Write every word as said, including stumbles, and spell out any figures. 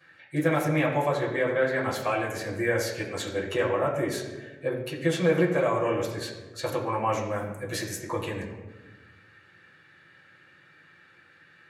Ήταν αυτή μια απόφαση η οποία βγάζει ανασφάλεια της Ινδίας και την εσωτερική αγορά της, και ποιος είναι ευρύτερα ο ρόλος της σε αυτό που ονομάζουμε επισιτιστικό κίνδυνο.